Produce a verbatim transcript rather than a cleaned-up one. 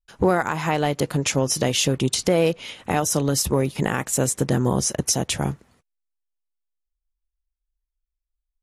where I highlight the controls that I showed you today. I also list where you can access the demos, et cetera.